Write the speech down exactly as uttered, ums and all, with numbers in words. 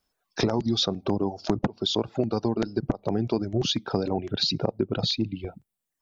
Claudio Santoro fue profesor fundador del departamento de música de la Universidad de Brasilia.